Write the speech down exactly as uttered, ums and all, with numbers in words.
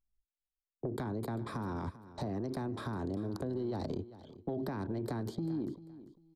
โอกาสในการผ่าแผลในการผ่าเนี่ยมันก็จะใหญ่โอกาสในการที่